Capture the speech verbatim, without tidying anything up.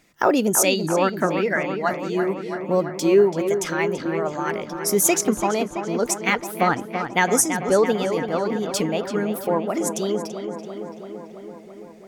I would even say your career and what you will do with the time that you are allotted. So the sixth component looks at fun. Now this is building in the ability to make room for what is deemed